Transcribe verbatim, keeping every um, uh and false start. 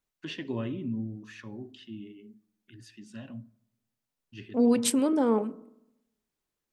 Tu chegou aí no show que eles fizeram? De O retorno? último não.